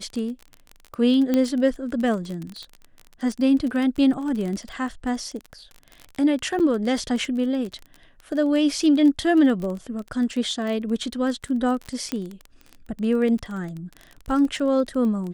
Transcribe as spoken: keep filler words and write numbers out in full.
Majesty, Queen Elizabeth of the Belgians, has deigned to grant me an audience at half past six, and I trembled lest I should be late, for the way seemed interminable through a countryside which it was too dark to see. But we were in time, punctual to a moment.